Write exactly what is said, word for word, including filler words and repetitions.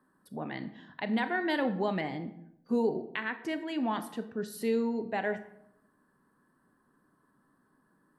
woman. I've never met a woman who actively wants to pursue better